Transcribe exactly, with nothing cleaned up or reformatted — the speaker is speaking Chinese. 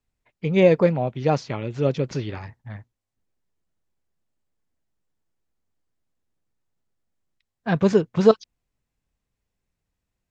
营业规模比较小了之后就自己来，嗯，呃，不是不是